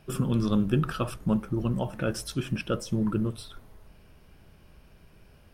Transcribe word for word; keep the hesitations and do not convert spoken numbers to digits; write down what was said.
von unseren Windkraftmonteuren oft als Zwischenstation genutzt.